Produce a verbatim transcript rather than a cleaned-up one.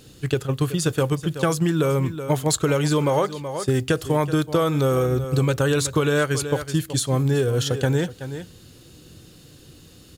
Du quatre Altofi, ça fait un peu plus de quinze mille euh, enfants scolarisés au Maroc. C'est quatre-vingt-deux tonnes euh, de matériel scolaire et sportif qui sont amenés euh, chaque année.